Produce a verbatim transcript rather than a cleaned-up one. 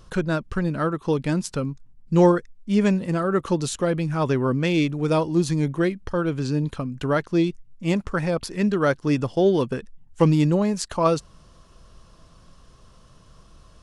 could not print an article against him, nor even an article describing how they were made, without losing a great part of his income, directly and perhaps indirectly the whole of it, from the annoyance caused